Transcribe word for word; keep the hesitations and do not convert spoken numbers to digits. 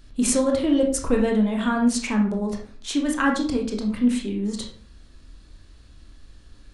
He saw that her lips quivered and her hands trembled. She was agitated and confused.